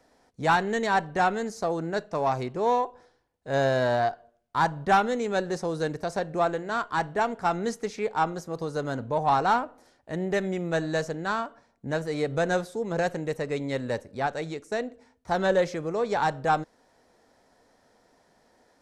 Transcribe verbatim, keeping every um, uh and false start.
ያንን ያዳምን ሰውነት ተዋሂዶ አዳምን ይመልሰው ዘንድ ተሰዷልና አዳም ከ5500 ዘመን በኋላ እንደሚመለስና በነፍሱ ምህረት እንደተገኘለት ያጠይቅ ዘንድ ተመለሽ ብሎ የአዳም